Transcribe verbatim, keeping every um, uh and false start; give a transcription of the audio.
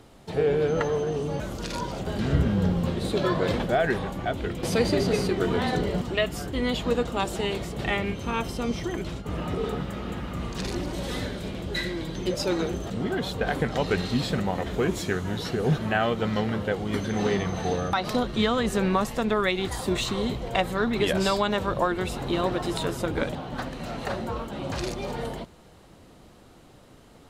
Mm, it's super good. That is a pepper. Soy sauce is super good too. Let's finish with the classics and have some shrimp. It's so good. We are stacking up a decent amount of plates here, Lucille. Now the moment that we have been waiting for. I feel eel is the most underrated sushi ever because yes. no one ever orders eel, but it's just so good.